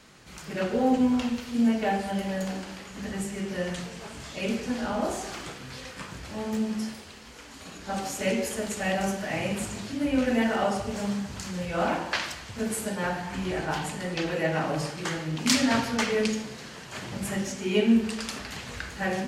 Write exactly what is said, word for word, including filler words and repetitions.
Pädagogen, Kindergärtnerinnen, interessierte Eltern aus und habe selbst seit zweitausendeins die Kinder-Yoga-Lehrerausbildung in New York, kurz danach die Erwachsenen-Yoga-Lehrerausbildung in Indien absolviert und seitdem habe ich